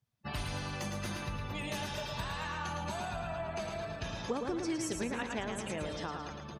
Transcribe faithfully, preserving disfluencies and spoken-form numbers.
Welcome to Sabrina Artel's Trailer Talk.